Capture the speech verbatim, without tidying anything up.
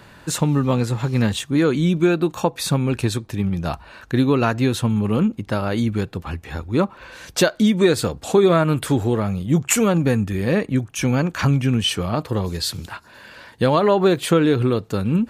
선물방에서 확인하시고요. 이 부에도 커피 선물 계속 드립니다. 그리고 라디오 선물은 이따가 이 부에 또 발표하고요. 자, 이 부에서 포효하는 두 호랑이 육중한 밴드의 육중한 강준우 씨와 돌아오겠습니다. 영화 러브 액츄얼리에 흘렀던